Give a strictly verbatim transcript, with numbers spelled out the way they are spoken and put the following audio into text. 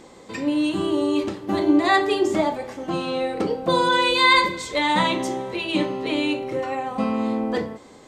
me, but nothing's ever clear. And boy, I've tried to be a big girl, but